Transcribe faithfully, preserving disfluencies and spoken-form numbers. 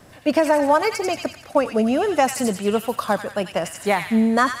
Because I wanted to make the point, when you invest in a beautiful carpet like this, yeah. nothing